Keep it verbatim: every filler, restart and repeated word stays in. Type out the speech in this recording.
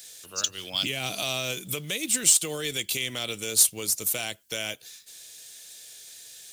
for everyone. Yeah, uh, the major story that came out of this was the fact that